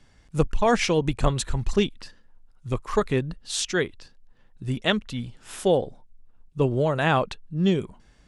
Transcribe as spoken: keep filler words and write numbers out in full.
The partial becomes complete, the crooked straight, the empty full, the worn out new.